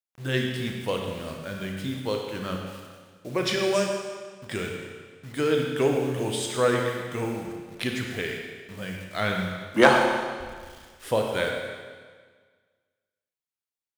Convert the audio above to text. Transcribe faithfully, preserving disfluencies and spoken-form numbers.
they keep fucking up, and they keep fucking up. But you know what? Good. Good. Go, go strike. Go get your pay. Like, I'm... Yeah. Fuck that.